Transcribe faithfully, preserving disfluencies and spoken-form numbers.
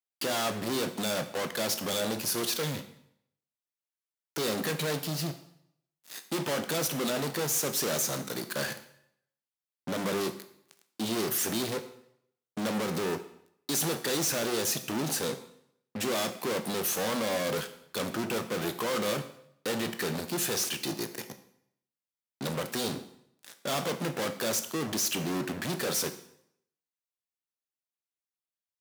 کیا آپ بھی اپنا پوڈ کاسٹ بنانے کی سوچ رہے ہیں؟ تو اینکر ٹرائی کیجیے. یہ پوڈ کاسٹ بنانے کا سب سے آسان طریقہ ہے. نمبر ایک، یہ فری ہے. نمبر دو، اس میں کئی سارے ایسے ٹولز ہیں جو آپ کو اپنے فون اور کمپیوٹر پر ریکارڈ اور ایڈٹ کرنے کی فیسلٹی دیتے ہیں. نمبر تین، آپ اپنے پوڈ کاسٹ کو ڈسٹریبیوٹ بھی کر سکتے